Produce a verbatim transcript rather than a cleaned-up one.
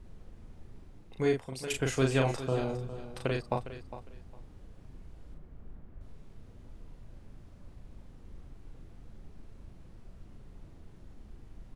Oui, comme ça, je peux choisir entre, euh, entre les trois.